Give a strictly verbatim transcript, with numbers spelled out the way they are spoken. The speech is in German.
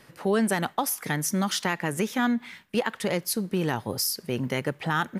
Polen seine Ostgrenzen noch stärker sichern, wie aktuell zu Belarus, wegen der geplanten